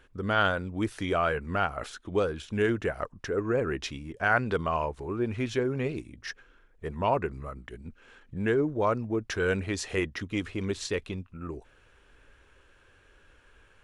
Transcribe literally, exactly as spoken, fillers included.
The man with the iron mask was, no doubt, a rarity and a marvel in his own age. In modern London, no one would turn his head to give him a second look.